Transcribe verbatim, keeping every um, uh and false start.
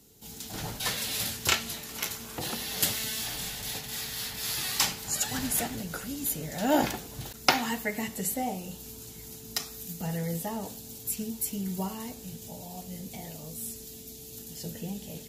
It's twenty-seven degrees here. Ugh. Oh, I forgot to say, butter is out. T T Y and all them L's. Some pancake.